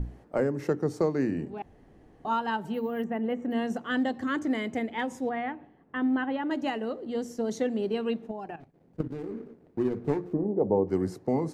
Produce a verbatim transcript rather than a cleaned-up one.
I am Shakasali. All our viewers and listeners on the continent and elsewhere, I'm Mariama Diallo, your social media reporter. Today, we are talking about the response